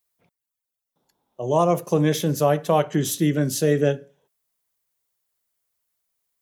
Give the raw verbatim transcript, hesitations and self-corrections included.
A lot of clinicians I talk to, Stephen, say that